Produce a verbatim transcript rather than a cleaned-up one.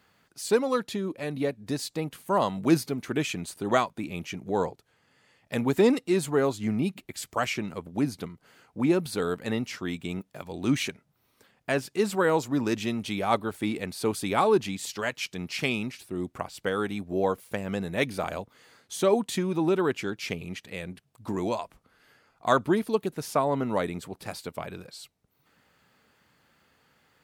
similar to and yet distinct from wisdom traditions throughout the ancient world. And within Israel's unique expression of wisdom, we observe an intriguing evolution. As Israel's religion, geography, and sociology stretched and changed through prosperity, war, famine, and exile, so too the literature changed and grew up. Our brief look at the Solomon writings will testify to this.